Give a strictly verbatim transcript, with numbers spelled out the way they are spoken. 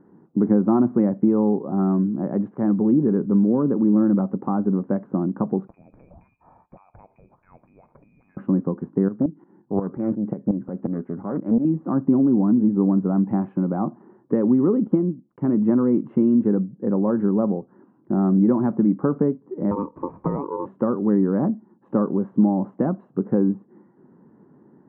Because honestly, I feel, um, I, I just kind of believe that it, the more that we learn about the positive effects on couples, emotionally focused therapy, or parenting techniques like the Nurtured Heart, and these aren't the only ones, these are the ones that I'm passionate about, that we really can kind of generate change at a at a larger level. Um, you don't have to be perfect, and start where you're at, start with small steps, because